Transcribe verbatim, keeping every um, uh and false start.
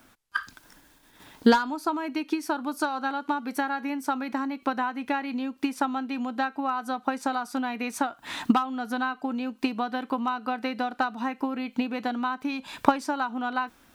लामो समयदेखि सर्वोच्च अदालतमा विचाराधीन संवैधानिक पदाधिकारी नियुक्ति सम्बन्धी मुद्दाको आज फैसला सुनाइँदैछ। बाहन्न जनाको नियुक्ति बदरको माग गर्दै दर्ता भएको रिट निवेदनमाथि फैसला हुन लाग्छ।